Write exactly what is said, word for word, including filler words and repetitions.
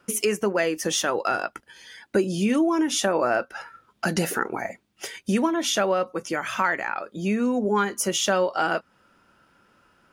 This is the way to show up. But you want to show up a different way. You want to show up with your heart out. You want to show up